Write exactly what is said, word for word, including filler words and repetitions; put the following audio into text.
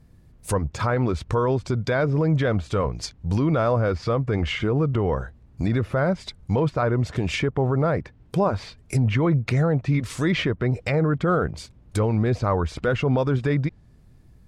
From timeless pearls to dazzling gemstones, Blue Nile has something she'll adore. Need it fast? Most items can ship overnight. Plus, enjoy guaranteed free shipping and returns. Don't miss our special Mother's Day deal.